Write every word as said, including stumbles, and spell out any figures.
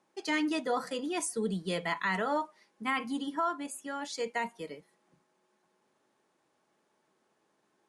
جنگ داخلی سوریه و عراق درگیریها بسیار شدت گرفت.